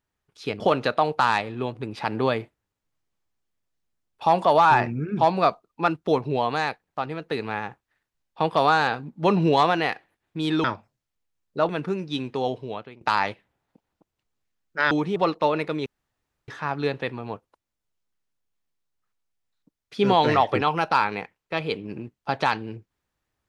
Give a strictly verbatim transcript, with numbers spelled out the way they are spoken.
เขียนคนจะต้องตายรวมถึงฉันด้วยพร้อมกับว่า อืม พร้อมกับมันปวดหัวมาก ตอนที่มันตื่นมา พร้อมกับว่าบนหัวมันเนี่ย มีรู อ้าว แล้วมันเพิ่งยิงตัวหัวตัวเองตาย น่า รูที่บนโต๊ะเนี่ยก็มีคราบเลือดเต็มไปหมด พี่เออ มองแปลก ออกไป ดิ นอกหน้าต่างเนี่ย ก็เห็นพระจันทร์